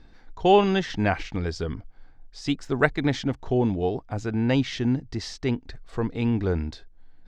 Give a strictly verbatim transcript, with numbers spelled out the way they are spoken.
Cornish nationalism seeks the recognition of Cornwall as a nation distinct from England.